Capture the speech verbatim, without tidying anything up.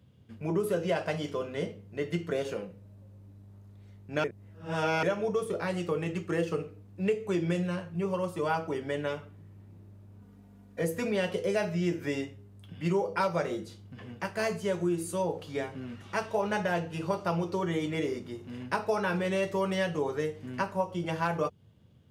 Mundu ucio thia akanyitwo ni ni depression. Na ira mundu ucio anyitwo ni depression ni kwimena ni uhoro ucio wa kwimena. Esteem yake igathie thi below average. Akajia gwicokia akona ndangihota muturire-ini ringi akona amenetwo ni andu othe akokinya handu